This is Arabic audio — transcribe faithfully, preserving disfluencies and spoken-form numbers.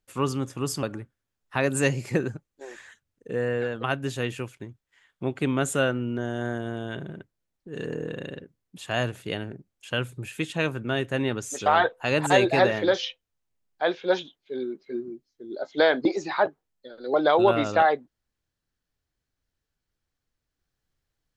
فلوس من فلوس مجري، حاجات زي كده. مم. آه، محدش هيشوفني. ممكن مثلا آه، آه، مش عارف يعني، مش عارف، مش فيش حاجة في دماغي تانية، بس مش آه، عارف. حاجات زي هل كده هل يعني. فلاش هل فلاش في ال... في, ال... في الافلام بيأذي حد يعني، ولا هو لا لا. بيساعد؟